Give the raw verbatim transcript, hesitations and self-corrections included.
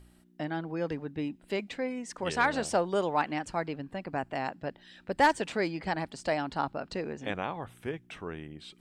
and unwieldy would be fig trees. Of course, yeah. ours are so little right now, it's hard to even think about that. But but that's a tree you kind of have to stay on top of, too, isn't it? And our fig trees